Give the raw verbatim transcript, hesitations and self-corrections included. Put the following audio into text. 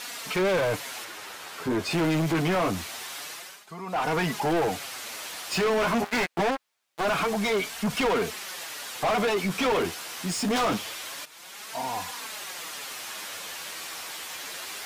이렇게 그 지영이 힘들면 둘은 아랍에 있고 지영은 한국에 있고 나는 한국에 육 개월 아랍에 육 개월 있으면 어